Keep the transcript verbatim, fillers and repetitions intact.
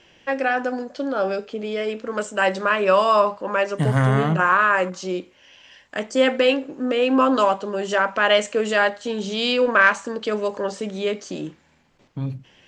Me agrada muito, não. Eu queria ir para uma cidade maior, com mais Aham. oportunidade. Aqui é bem meio monótono, já parece que eu já atingi o máximo que eu vou conseguir aqui.